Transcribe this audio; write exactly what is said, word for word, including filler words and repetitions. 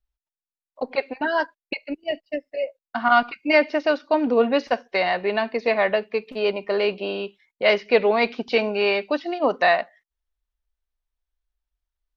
और कितना कितनी अच्छे से, हाँ कितने अच्छे से उसको हम धुल भी सकते हैं बिना किसी हेडक के कि ये निकलेगी या इसके रोए खींचेंगे, कुछ नहीं होता है।